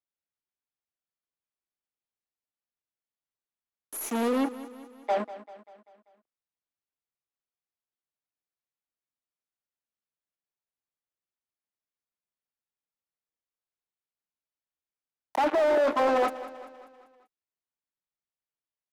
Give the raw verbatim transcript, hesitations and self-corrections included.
Sim. Tá bom, eu vou